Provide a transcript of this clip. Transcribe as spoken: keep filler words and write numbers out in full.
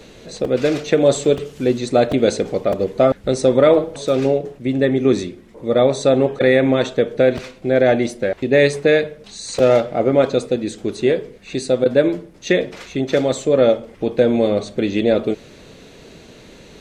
Să vedem ce măsuri legislative se pot adopta, însă vreau să nu vindem iluzii. Vreau să nu creăm așteptări nerealiste. Ideea este să avem această discuție și să vedem ce și în ce măsură putem sprijini atunci.